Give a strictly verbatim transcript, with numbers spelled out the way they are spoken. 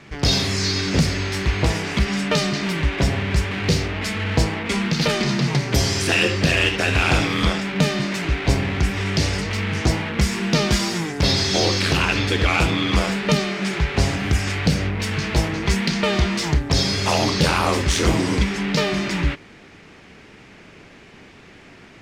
En caoutchouc.